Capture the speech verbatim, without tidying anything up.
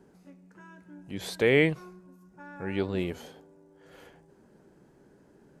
You stay or you leave.